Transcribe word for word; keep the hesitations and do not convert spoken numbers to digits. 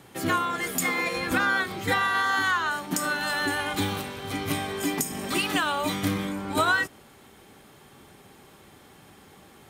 It's gonna stay run dry. We know what.